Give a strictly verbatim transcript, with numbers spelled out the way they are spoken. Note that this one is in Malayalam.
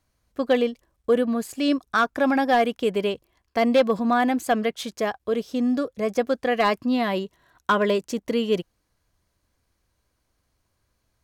പ്പുകളിൽ ഒരു മുസ്ലീം ആക്രമണകാരിക്കെതിരെ തന്റെ ബഹുമാനം സംരക്ഷിച്ച ഒരു ഹിന്ദു രജപുത്ര രാജ്ഞിയായി അവളെ ചിത്രീകരി